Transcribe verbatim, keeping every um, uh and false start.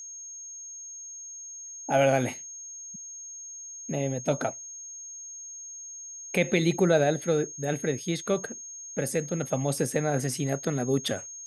A ver, dale. Me, me toca. ¿Qué película de Alfred, de Alfred Hitchcock presenta una famosa escena de asesinato en la ducha?